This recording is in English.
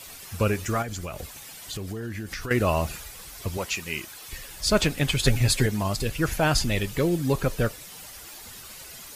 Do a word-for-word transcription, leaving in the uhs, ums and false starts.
but it drives well. So where's your trade-off of what you need? Such an interesting history of Mazda. If you're fascinated, go look up their